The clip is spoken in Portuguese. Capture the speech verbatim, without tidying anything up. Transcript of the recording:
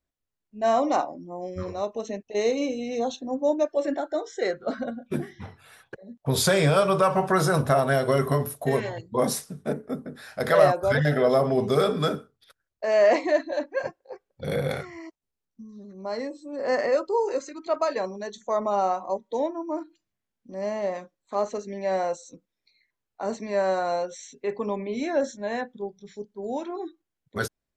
Não, não, não, Não. não aposentei e acho que não vou me aposentar tão cedo. Com cem anos dá para apresentar, né? Agora como ficou o É, negócio, é, aquela agora regra ficou lá difícil. mudando, né? É, É, mas é, eu tô, eu sigo trabalhando, né, de forma autônoma, né, faço as minhas as minhas economias, né, pro, pro futuro. mas